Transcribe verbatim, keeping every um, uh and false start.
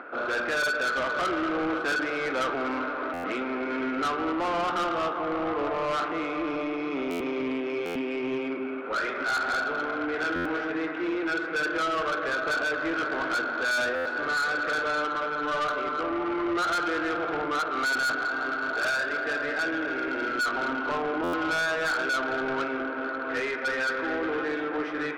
الزكاة فخلوا سبيلهم إن الله غفور رحيم. وإن أحد من المشركين استجارك فأجره حتى يسمع كلام الله ثم أبلغه مأمنه ذلك بأنهم قوم لا يعلمون. كيف يكون للمشركين